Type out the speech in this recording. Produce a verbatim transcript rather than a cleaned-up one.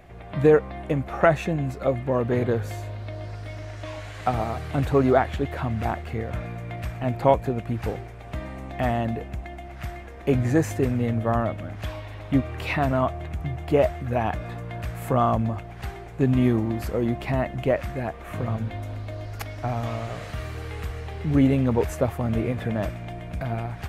their impressions of Barbados uh, until you actually come back here and talk to the people and exist in the environment. You cannot get that from the news, or you can't get that from uh, reading about stuff on the internet. Uh,